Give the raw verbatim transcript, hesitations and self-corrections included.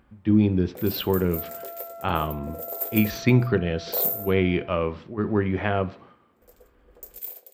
doing this this sort of um, asynchronous way of where, where you have